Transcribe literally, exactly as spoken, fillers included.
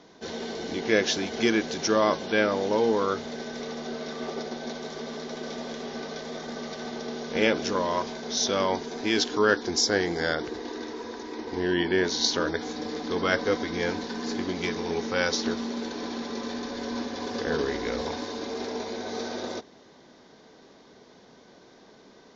You can actually get it to drop down lower. Amp draw. So he is correct in saying that. And here it is, it's starting to go back up again. See if we can get a little faster. There we go.